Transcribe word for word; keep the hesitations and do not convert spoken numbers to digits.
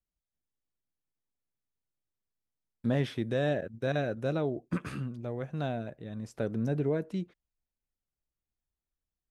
ماشي. ده ده ده لو لو احنا يعني استخدمناه دلوقتي.